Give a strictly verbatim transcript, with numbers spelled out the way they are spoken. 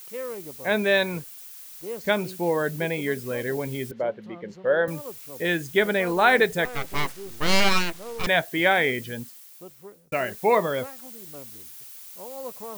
And then comes forward many years later when he is about to be confirmed, is given a lie detector, an F B I agent, sorry, former F B I